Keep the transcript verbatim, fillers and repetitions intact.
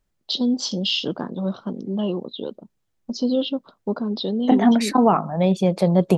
真情实感就会很累，我觉得。而且就是我感觉那但他们一部剧，上网的那些真的顶